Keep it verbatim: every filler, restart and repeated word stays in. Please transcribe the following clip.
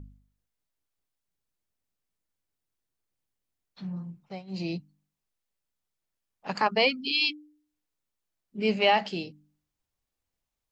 Hum, entendi. Acabei de, de ver aqui.